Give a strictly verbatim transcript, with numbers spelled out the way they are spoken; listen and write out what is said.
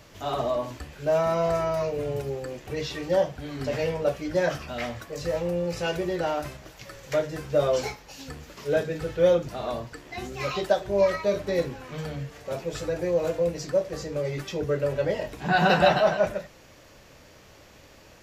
Oo. ng presyo niya, mm. tsaka yung laki niya. Oo. Kasi ang sabi nila, budget daw, eleven to twelve. Oo. Nakita ko thirteen. Mm. Tapos sinabi, wala pong discount kasi mga YouTuber daw kami.